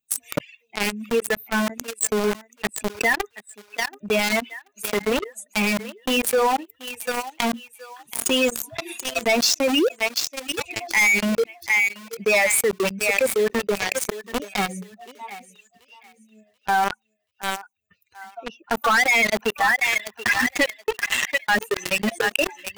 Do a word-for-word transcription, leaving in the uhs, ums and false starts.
and he's a friend to Asika. Asika, their siblings, and he's own, he's own, and she's Vaishnavi, Vaishnavi, and and their siblings. They are both of them are siblings, and uh, uh, Afan and Atika, and Atika are siblings. Okay.